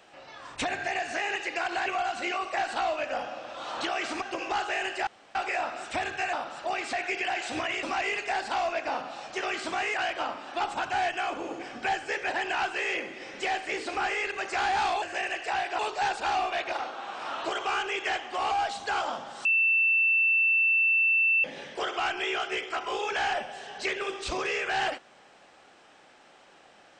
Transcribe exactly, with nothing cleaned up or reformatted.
फिर तेरे ज़हन च गल आने वाला सी वो कैसा होगा जो इसमें तुम्बा ज़हन च आ गया फिर तेरा वो इसे की जरा इस्माइल इस्माइल कैसा होगा जो इस्माइल आएगा वह फतेह ना हो बेज़िब्ह नाज़ीम जैसे इस्माइल बचाया हो ज़हन च आएगा वो कैसा होगा कुर्बानी दे गोश्त कुर्बानी ओदी कबूल है जिन्हों छुरी वे